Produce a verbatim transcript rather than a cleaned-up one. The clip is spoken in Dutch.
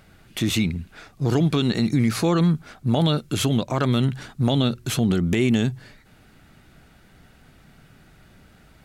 te zien. Rompen in uniform, mannen zonder armen, mannen zonder benen.